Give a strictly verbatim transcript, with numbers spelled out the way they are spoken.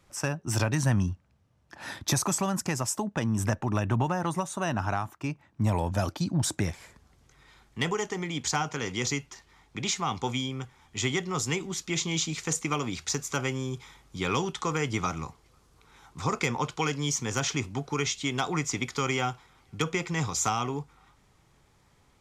z řady zemí. Československé zastoupení zde podle dobové rozhlasové nahrávky mělo velký úspěch. Nebudete, milí přátelé, věřit, když vám povím, že jedno z nejúspěšnějších festivalových představení je Loutkové divadlo. V horkém odpolední jsme zašli v Bukurešti na ulici Viktoria do pěkného sálu,